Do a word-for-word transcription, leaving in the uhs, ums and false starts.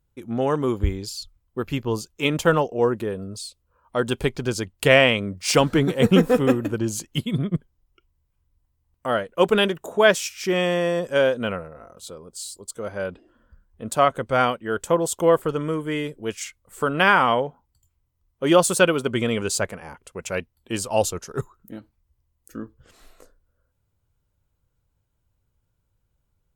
more movies where people's internal organs are depicted as a gang jumping any food that is eaten. All right, open-ended question. Uh, no, no, no, no. So let's let's go ahead and talk about your total score for the movie, which for now... Oh, you also said it was the beginning of the second act, which I is also true. Yeah, true.